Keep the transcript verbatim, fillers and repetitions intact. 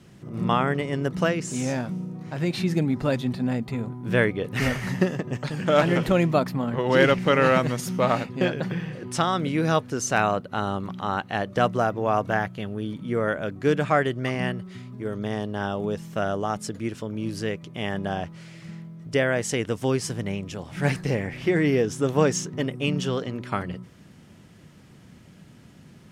Marn in the place. Yeah. I think she's going to be pledging tonight, too. Very good. Yeah. one hundred twenty bucks, Marn. Way to put her on the spot. Yeah. Tom, you helped us out um, uh, at Dub Lab a while back, and we you're a good-hearted man. You're a man uh, with uh, lots of beautiful music, and uh, dare I say, the voice of an angel. Right there. Here he is, the voice, an angel incarnate.